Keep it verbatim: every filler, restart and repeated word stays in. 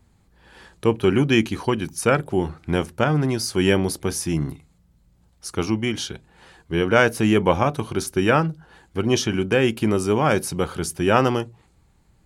Тобто люди, які ходять в церкву, не впевнені в своєму спасінні. Скажу більше. Виявляється, є багато християн, верніше людей, які називають себе християнами,